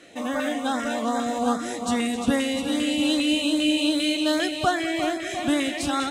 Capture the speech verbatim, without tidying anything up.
जिब्रील पर बिछा